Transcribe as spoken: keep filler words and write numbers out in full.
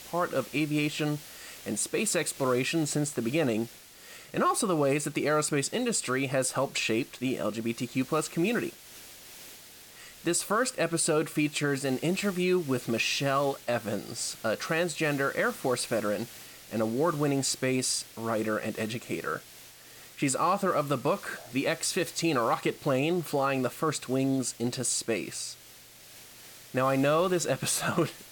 part of aviation and space exploration since the beginning, and also the ways that the aerospace industry has helped shape the L G B T Q plus community. This first episode features an interview with Michelle Evans, a transgender Air Force veteran and award-winning space writer and educator. She's author of the book, The X fifteen, a rocket plane flying the first wings into space. Now, I know this episode